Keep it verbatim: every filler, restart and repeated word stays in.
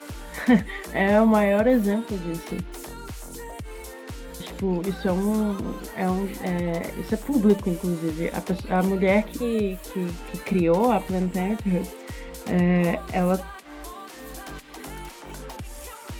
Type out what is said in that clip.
É o maior exemplo disso. Tipo, isso é um. É um é, isso é público, inclusive. A, pessoa, a mulher que, que, que criou a Planned Parenthood, é, ela